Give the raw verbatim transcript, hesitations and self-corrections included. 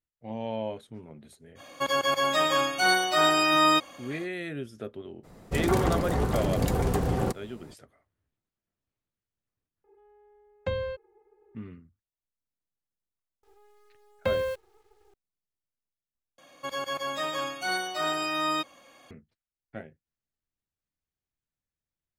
ああ、そうなんですね。ウェールズだと、英語の訛りとかは聞かれても大丈夫でしたか？うん。はい。うん。はい。